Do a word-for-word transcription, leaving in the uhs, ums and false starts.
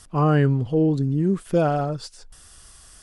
I'm holding you fast.